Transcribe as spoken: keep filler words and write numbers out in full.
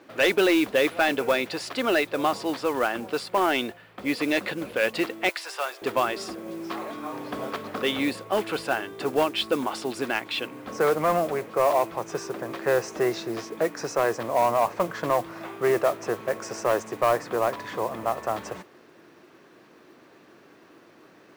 They believe they've found a way to stimulate the muscles around the spine using a converted exercise device. They use ultrasound to watch the muscles in action. So at the moment we've got our participant Kirsty. She's exercising on our functional readaptive exercise device. We like to shorten that down to